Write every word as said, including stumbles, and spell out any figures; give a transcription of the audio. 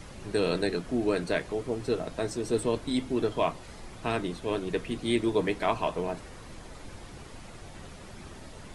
的那个顾问在沟通这了。但是是说第一步的话，他你说你的 P T 如果没搞好的话，